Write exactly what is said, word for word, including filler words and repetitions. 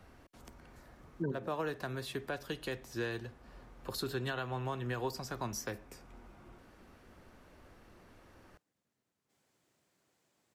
La parole est à Monsieur Patrick Hetzel, pour soutenir l'amendement numéro cent cinquante-sept.